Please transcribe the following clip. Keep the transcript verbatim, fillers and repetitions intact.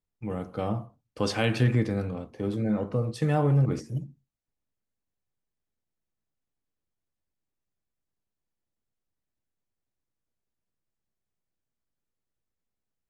뭐랄까, 더 잘 즐기게 되는 것 같아요. 요즘엔 어떤 취미 하고 있는 거 있어요?